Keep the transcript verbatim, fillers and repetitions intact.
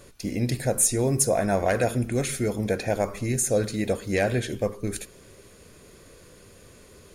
Die Indikation zu einer weiteren Durchführung der Therapie sollte jedoch jährlich überprüft werden.